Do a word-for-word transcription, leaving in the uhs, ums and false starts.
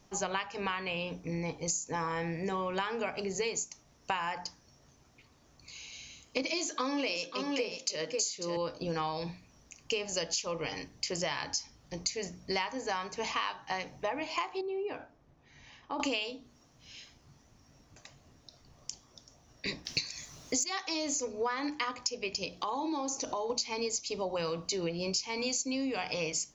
the lucky money is um, no longer exist, but it is only a only gift, a gift to you know give the children to that to let them to have a very happy New Year. Okay. There is one activity almost all Chinese people will do in Chinese New Year is